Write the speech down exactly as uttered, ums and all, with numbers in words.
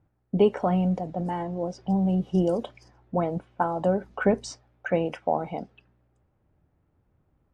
They claim that the man was only healed when Father Cripps prayed for him.